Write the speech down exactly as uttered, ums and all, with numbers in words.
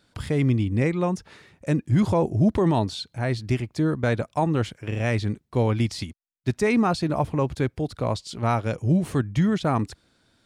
Gemini Nederland. En Hugo Hoepermans. Hij is directeur bij de Anders Reizen Coalitie. De thema's in de afgelopen twee podcasts waren: hoe verduurzaamt